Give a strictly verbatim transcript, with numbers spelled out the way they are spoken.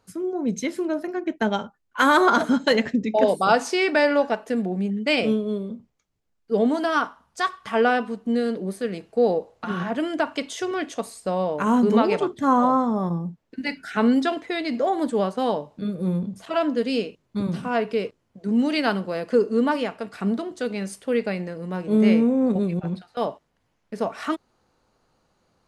무슨 몸이지? 순간 생각했다가 아, 약간 어, 느꼈어. 마시멜로 같은 몸인데 응, 너무나 쫙 달라붙는 옷을 입고 응, 응. 아름답게 춤을 췄어. 아, 너무 음악에 맞춰서. 좋다. 근데 감정 표현이 너무 좋아서 응, 응, 사람들이 응, 다 이렇게 눈물이 나는 거예요. 그 음악이 약간 감동적인 스토리가 있는 응, 음악인데 거기에 응, 응. 맞춰서 그래서